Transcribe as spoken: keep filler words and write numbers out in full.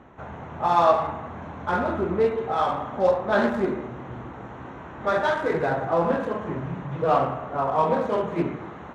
Um, I'm going to make um, for now. Listen, my dad said that I'll make something. Uh, uh, I'll make something